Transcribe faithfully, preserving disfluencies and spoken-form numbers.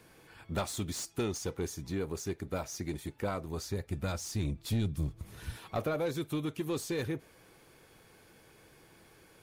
dá substância para esse dia, você que dá significado, você é que dá sentido, através de tudo que você